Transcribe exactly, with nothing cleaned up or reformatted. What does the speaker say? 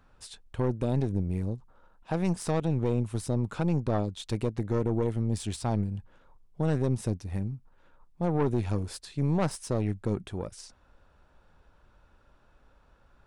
Toward the end of the meal, having sought in vain for some cunning dodge to get the goat away from Mister Simon, one of them said to him, "My worthy host, you must sell your goat to us."